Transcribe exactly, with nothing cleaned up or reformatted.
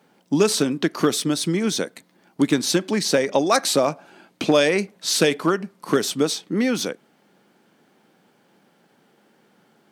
listen to Christmas music. We can simply say, Alexa, play sacred Christmas music.